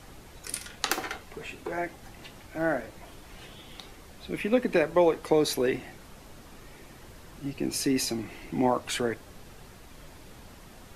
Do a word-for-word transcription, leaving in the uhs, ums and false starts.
Push it back. Alright. So if you look at that bullet closely, you can see some marks right